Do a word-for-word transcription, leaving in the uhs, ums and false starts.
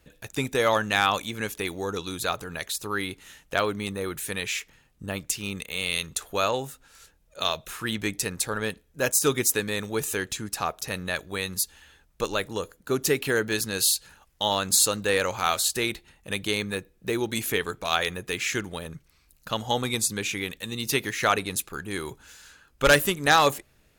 I think they are now. Even if they were to lose out their next three, that would mean they would finish nineteen and twelve uh, pre-Big Ten tournament. That still gets them in with their two top ten net wins. But, like, look, go take care of business on Sunday at Ohio State in a game that they will be favored by and that they should win. Come home against Michigan, and then you take your shot against Purdue. But I think now if